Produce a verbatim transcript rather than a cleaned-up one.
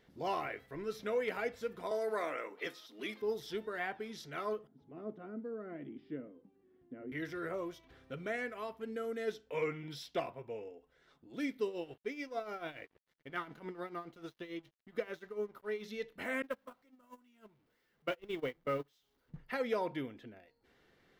Live from the snowy heights of Colorado, it's Lethal Super Happy Smile Time Variety Show. Now here's your host, the man often known as Unstoppable, Lethal Feline. And now I'm coming running onto the stage. You guys are going crazy. It's Pandemonium. But anyway, folks, how y'all doing tonight?